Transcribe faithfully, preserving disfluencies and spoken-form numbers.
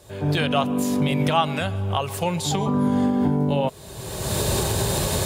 døde at min granne, Alfonso, og